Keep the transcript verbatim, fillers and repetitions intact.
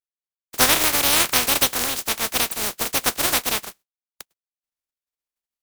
Gobernadore